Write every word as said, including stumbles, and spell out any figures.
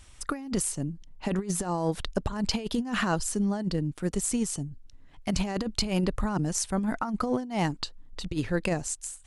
Grandison had resolved upon taking a house in London for the season, and had obtained a promise from her uncle and aunt to be her guests.